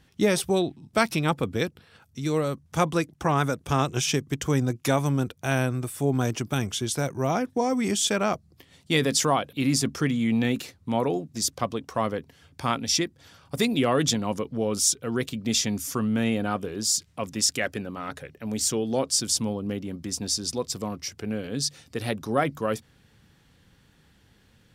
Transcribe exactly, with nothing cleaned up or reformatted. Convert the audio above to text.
Yes, well, backing up a bit, you're a public-private partnership between the government and the four major banks. Is that right? Why were you set up? Yeah, that's right. It is a pretty unique model, this public-private partnership. I think the origin of it was a recognition from me and others of this gap in the market. And we saw lots of small and medium businesses, lots of entrepreneurs that had great growth